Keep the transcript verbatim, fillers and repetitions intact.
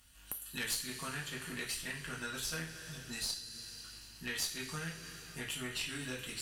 Let's click on it. It will extend to another side like this. Let's click on it. It will choose the text.